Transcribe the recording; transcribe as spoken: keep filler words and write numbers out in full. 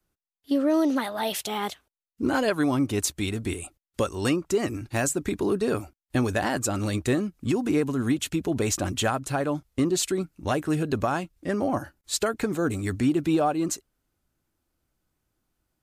You ruined my life, Dad. Not everyone gets B two B, but LinkedIn has the people who do. And with ads on LinkedIn, you'll be able to reach people based on job title, industry, likelihood to buy, and more. Start converting your B two B audience